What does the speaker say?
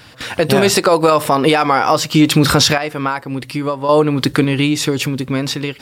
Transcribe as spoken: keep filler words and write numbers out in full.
En toen ja. wist ik ook wel van, ja, maar als ik hier iets moet gaan schrijven en maken, moet ik hier wel wonen, moet ik kunnen researchen, moet ik mensen leren.